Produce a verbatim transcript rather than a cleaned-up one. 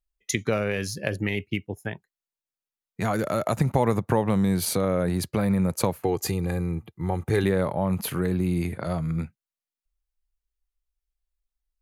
to go as as many people think. Yeah, I, I think part of the problem is uh, he's playing in the top fourteen, and Montpellier aren't really um,